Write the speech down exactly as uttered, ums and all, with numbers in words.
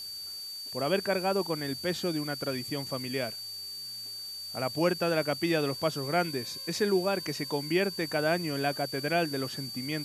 por haber cargado con el peso de una tradición familiar. A la puerta de la Capilla de los Pasos Grandes, ese lugar que se convierte cada año en la catedral de los sentimientos